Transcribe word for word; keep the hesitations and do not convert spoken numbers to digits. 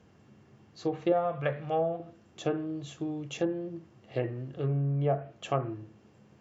Sophia Blackmore Chen Sucheng and Ng Yat Chuan